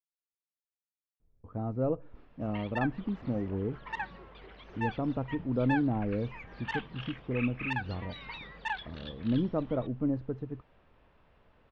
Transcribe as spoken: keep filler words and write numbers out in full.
Docházel. V rámci té smlouvy je tam taky udaný nájezd třicet tisíc kilometrů za rok. Není tam teda úplně specifikovaný